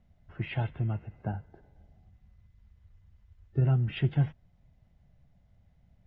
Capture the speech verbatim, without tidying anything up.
في شرط مودت دلم شکست